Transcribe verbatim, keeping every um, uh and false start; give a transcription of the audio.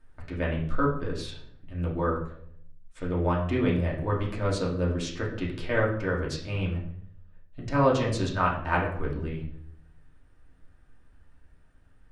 of any purpose in the work for the one doing it, or because of the restricted character of its aim, intelligence is not adequately